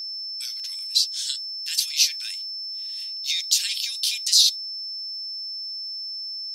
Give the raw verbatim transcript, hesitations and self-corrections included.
Uber drivers. That's what you should be. You take your kid to school.